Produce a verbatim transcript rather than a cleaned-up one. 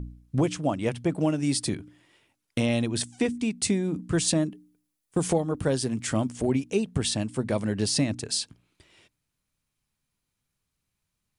Which one? You have to pick one of these two. And it was fifty-two percent for former President Trump, forty-eight percent for Governor DeSantis.